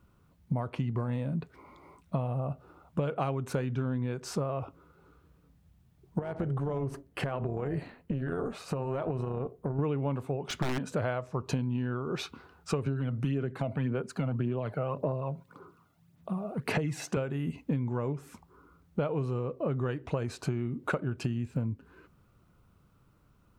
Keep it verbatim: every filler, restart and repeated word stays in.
marquee brand. Uh, but I would say during its uh, rapid growth cowboy years. So that was a, a really wonderful experience to have for ten years. So if you're going to be at a company that's going to be like a, a, a case study in growth, that was a, a great place to cut your teeth and